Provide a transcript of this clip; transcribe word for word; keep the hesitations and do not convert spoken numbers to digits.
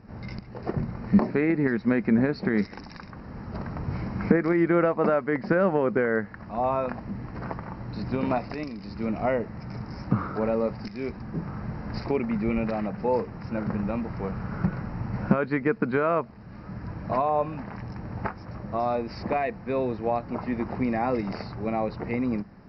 And Fade here is making history. Fade, what are you doing up on that big sailboat there? Uh, just doing my thing, just doing art. What I love to do. It's cool to be doing it on a boat. It's never been done before. How'd you get the job? Um, uh, this guy Bill was walking through the Queen Alleys when I was painting, and